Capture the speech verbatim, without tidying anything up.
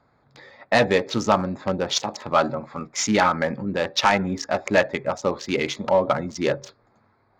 Er wird zusammen von der Stadtverwaltung von Xiamen und der Chinese Athletic Association organisiert.